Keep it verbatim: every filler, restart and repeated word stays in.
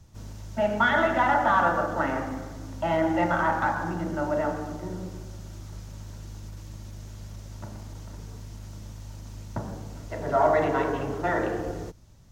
They finally got us out of the plant, and then I, I we didn't know what else to do. It was already nineteen thirty.